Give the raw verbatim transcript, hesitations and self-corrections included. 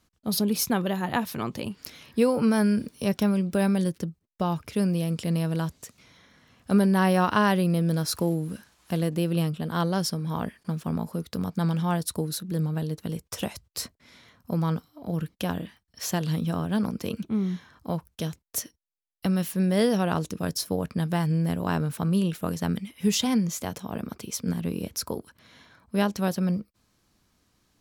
de som lyssnar vad det här är för någonting? Jo, men jag kan väl börja med lite bakgrund egentligen är väl att ja, men när jag är inne i mina skov, eller det är väl egentligen alla som har någon form av sjukdom, att när man har ett skov så blir man väldigt, väldigt trött. Och man orkar sällan göra någonting. Mm. Och att ja, men för mig har det alltid varit svårt när vänner och även familj frågar sig, men hur känns det att ha reumatism när du är i ett skov? Och jag har alltid varit så, men